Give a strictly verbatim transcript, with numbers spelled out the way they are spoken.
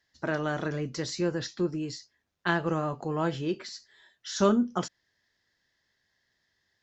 per a la realització d'estudis agroecològics són els